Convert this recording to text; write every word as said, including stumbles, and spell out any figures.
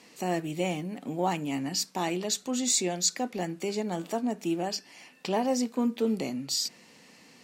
evident, guanyen espai les posicions que plantegen alternatives clares i contundents.